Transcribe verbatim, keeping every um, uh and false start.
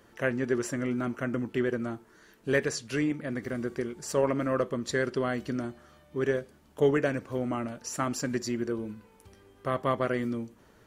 കഴിഞ്ഞ ദിവസങ്ങളിൽ നാം കണ്ടുമുട്ടി വരുന്ന ലെറ്റസ് ഡ്രീം എന്ന ഗ്രന്ഥത്തിൽ സോളമനോടൊപ്പം ചേർത്ത് വായിക്കുന്ന ഒരു കോവിഡ് അനുഭവമാണ് സാംസന്റെ ജീവിതവും. പാപ്പ പറയുന്നു,